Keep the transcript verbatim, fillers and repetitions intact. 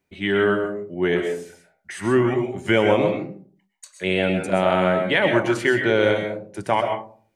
here with Drew Willem. And uh, yeah, we're just here to, to talk